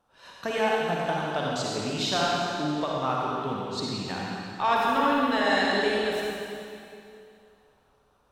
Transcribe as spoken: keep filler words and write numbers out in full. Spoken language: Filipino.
Kaya nagtanong-tanong si Felicia upang matutunan si Lina. I've known uh, Lina